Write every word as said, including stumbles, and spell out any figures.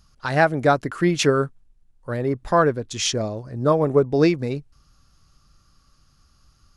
I haven't got the creature or any part of it to show, and no one would believe me.